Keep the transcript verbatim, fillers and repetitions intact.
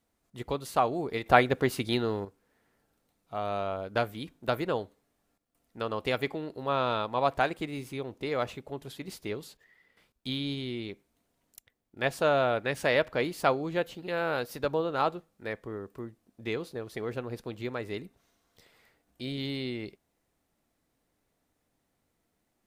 de quando Saul, ele tá ainda perseguindo uh, Davi. Davi não. Não, não. Tem a ver com uma, uma batalha que eles iam ter, eu acho que contra os filisteus. E nessa, nessa época aí, Saul já tinha sido abandonado, né, por, por Deus, né? O Senhor já não respondia mais ele. E